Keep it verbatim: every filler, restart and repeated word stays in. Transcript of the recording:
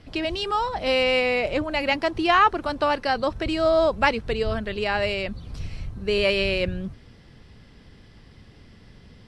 Que venimos eh, es una gran cantidad por cuanto abarca dos periodos, varios periodos en realidad de... de eh,